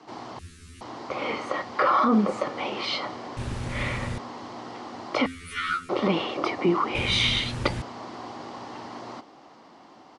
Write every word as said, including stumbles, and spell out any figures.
'Tis a consummation, devoutly to be wished.